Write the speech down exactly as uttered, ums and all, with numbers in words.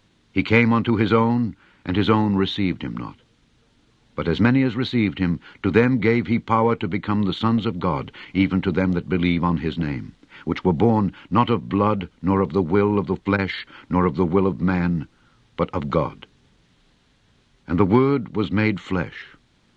He came unto his own, and his own received him not. But as many as received him, to them gave he power to become the sons of God, even to them that believe on his name, which were born not of blood, nor of the will of the flesh, nor of the will of man, but of God. And the Word was made flesh,